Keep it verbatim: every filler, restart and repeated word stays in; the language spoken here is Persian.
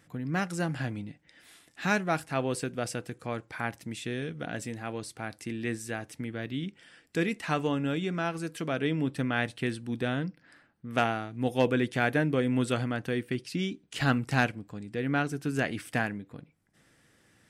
کنی. مغزم همینه. هر وقت حواست وسط کار پرت میشه و از این حواس پرتی لذت میبری، داری توانایی مغزت رو برای متمرکز بودن و مقابله کردن با این مزاحمت‌های فکری کمتر میکنی، داری مغزت رو ضعیفتر میکنی.